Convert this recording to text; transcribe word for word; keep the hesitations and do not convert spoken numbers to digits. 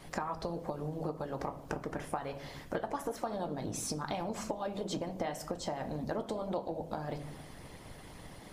cato qualunque, quello pro proprio per fare la pasta sfoglia normalissima, è un foglio gigantesco, cioè rotondo o eh,